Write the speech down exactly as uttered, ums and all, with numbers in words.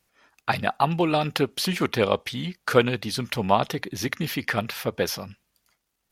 Eine ambulante Psychotherapie könne die Symptomatik signifikant verbessern.